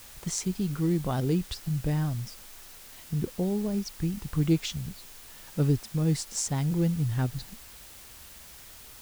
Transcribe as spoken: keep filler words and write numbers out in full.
The city grew by leaps and bounds, and always beat the predictions of its most sanguine inhabitant.